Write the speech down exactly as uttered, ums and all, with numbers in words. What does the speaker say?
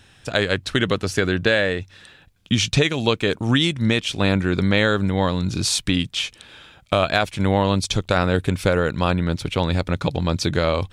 I, I tweeted about this the other day. You should take a look at, read Mitch Landrieu, the mayor of New Orleans' speech uh, after New Orleans took down their Confederate monuments, which only happened a couple months ago.